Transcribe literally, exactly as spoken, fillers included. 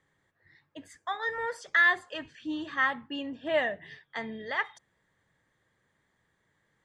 It's almost as if he had been here and left.